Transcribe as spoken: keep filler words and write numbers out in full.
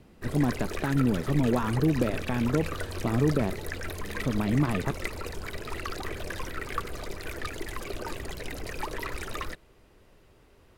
แล้วก็มาจัดตั้งหน่วยเข้ามาวางรูปแบบการรบวางรูปแบบสมัยใหม่ครับ